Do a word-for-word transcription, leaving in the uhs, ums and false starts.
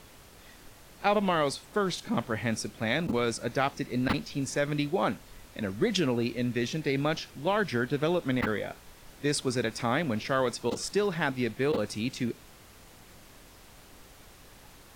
Albemarle's first comprehensive plan was adopted in nineteen seventy-one and originally envisioned a much larger development area. This was at a time when Charlottesville still had the ability to